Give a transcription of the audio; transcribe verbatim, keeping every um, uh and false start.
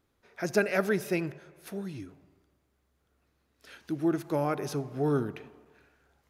has done everything for you. The Word of God is a word